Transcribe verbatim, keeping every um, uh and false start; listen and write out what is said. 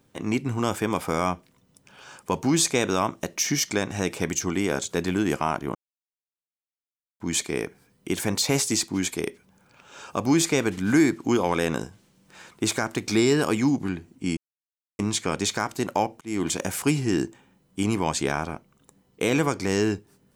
nitten femogfyrre, hvor budskabet om, at Tyskland havde kapituleret, da det lød i radioen. Budskab. Et fantastisk budskab. Og budskabet løb ud over landet. Det skabte glæde og jubel i mennesker. Det skabte en oplevelse af frihed inde i vores hjerter. Alle var glade.